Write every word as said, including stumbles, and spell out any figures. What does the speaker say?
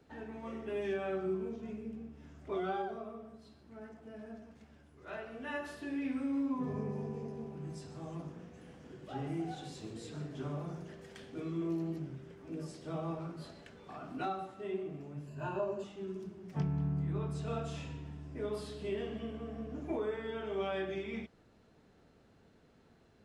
And one day I will be where I was, right there, right next to you. And it's hard, the days just seem so dark. The moon and the stars are nothing without you. Your touch, your skin, where do I be?